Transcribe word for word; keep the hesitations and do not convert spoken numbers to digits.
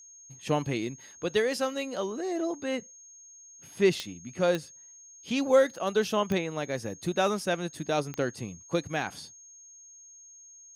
Sean Payton, but there is something a little bit fishy because he worked under Sean Payton, like I said, two thousand seven to two thousand thirteen. Quick maths.